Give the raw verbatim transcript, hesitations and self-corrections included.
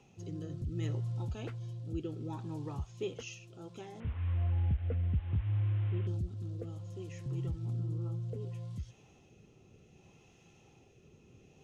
in the middle, okay? And we don't want no raw fish, okay? We don't want no raw fish. We don't want no raw fish.